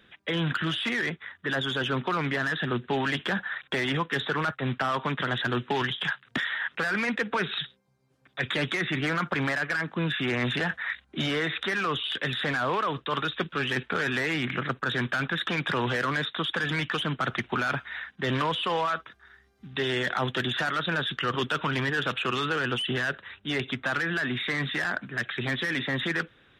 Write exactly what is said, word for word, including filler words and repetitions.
e inclusive de la Asociación Colombiana de Salud Pública, que dijo que esto era un atentado contra la salud pública. Realmente, pues, aquí hay que decir que hay una primera gran coincidencia, y es que los el senador autor de este proyecto de ley y los representantes que introdujeron estos tres micos en particular, de no SOAT, de autorizarlas en la ciclorruta con límites absurdos de velocidad y de quitarles la licencia, la exigencia de licencia y de